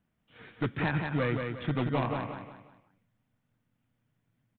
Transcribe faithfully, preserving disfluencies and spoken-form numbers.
The pathway to the why.